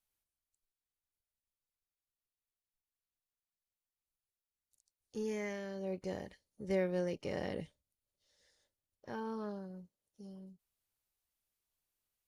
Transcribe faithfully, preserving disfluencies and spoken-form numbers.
Yeah, they're good. They're really good. Oh, yeah.